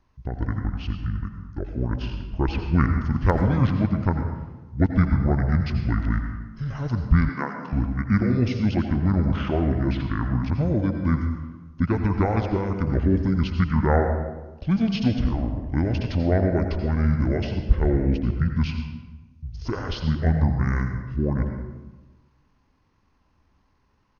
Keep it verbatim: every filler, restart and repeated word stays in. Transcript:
not that anybody's say beating the Hornets' impressive win for the Cavaliers. You look at kind of what they've been running into lately. They haven't been that good. It, it almost feels like they win over Charlotte yesterday. Everybody's like, oh, they've, they've they got their guys back and the whole thing is figured out. Cleveland's still terrible. They lost to Toronto by twenty. They lost to the Pels. They beat this vastly undermanned Hornet